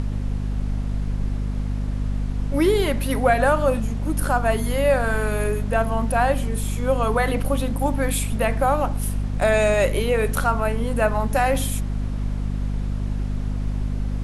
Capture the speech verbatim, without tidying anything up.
Oui et puis ou alors, heu, du coup travailler, heu, davantage sur, heu, ouais les projets de groupe, je suis d'accord, heu et heu, travailler davantage